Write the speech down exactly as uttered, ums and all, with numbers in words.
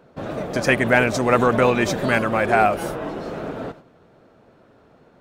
to take advantage of whatever abilities your commander might have.